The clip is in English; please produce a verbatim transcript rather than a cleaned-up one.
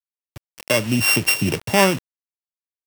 at least six feet apart.